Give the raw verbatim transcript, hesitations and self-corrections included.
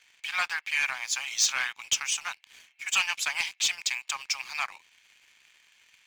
필라델피아랑에서의 이스라엘군 철수는 휴전협상의 핵심 쟁점 중 하나로